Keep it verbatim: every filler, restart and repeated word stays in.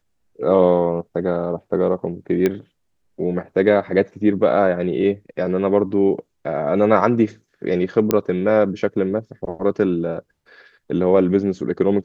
اه محتاجة محتاجة رقم كبير، ومحتاجة حاجات كتير بقى. يعني ايه يعني انا برضو آه، انا انا عندي يعني خبرة ما بشكل ما في حوارات ال- اللي هو البيزنس والايكونومكس